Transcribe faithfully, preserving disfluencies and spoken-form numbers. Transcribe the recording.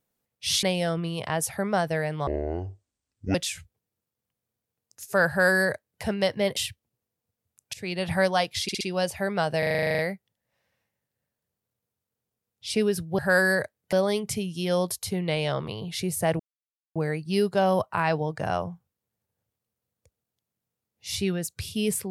Naomi as her mother-in-law, which for her commitment, she treated her like she, she was her mother. She was her willing to yield to Naomi. She said, where you go, I will go. She was peace